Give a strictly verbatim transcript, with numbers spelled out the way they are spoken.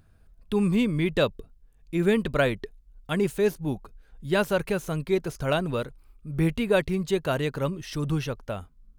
तुम्ही meetup, Eventbrite आणि Facebook यासारख्या संकेतस्थळांवर भेटीगाठींचे कार्यक्रम शोधू शकता.